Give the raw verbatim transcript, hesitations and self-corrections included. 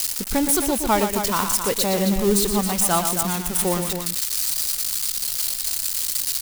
The principal part of the task which I had imposed upon myself is now performed.